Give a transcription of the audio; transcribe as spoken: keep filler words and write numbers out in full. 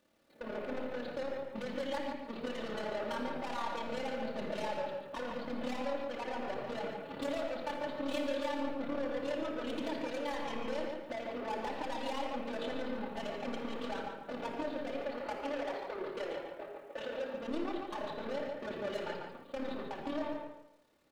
Como decimos esto, desde las instituciones donde gobernamos para atender a los desempleados, a los desempleados de larga duración. Quiero estar construyendo ya en un futuro gobierno políticas que vengan a atender la desigualdad salarial entre los hombres y mujeres. En definitiva, el Partido Socialista es el partido de las soluciones. Nosotros venimos a resolver los problemas. Somos un partido